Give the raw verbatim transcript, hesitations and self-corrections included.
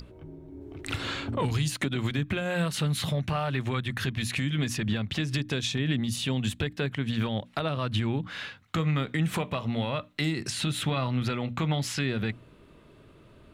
Au risque de vous déplaire, ce ne seront pas les voix du crépuscule, mais c'est bien Pièces détachées, l'émission du spectacle vivant à la radio, comme une fois par mois. Et ce soir, nous allons commencer avec